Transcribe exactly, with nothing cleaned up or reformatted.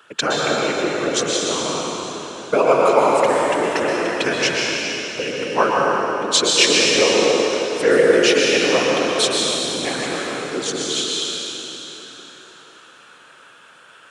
A tiny kid was the song. Bella coughed her to attract attention, begged pardon, and said she would go, fearing that she had interrupted some natural business.